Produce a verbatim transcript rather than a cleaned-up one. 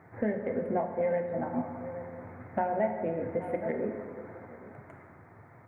Because it was not the original. So unless you disagree.